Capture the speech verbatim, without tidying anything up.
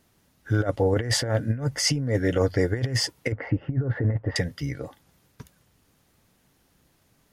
La pobreza no exime de los deberes exigidos en este sentido.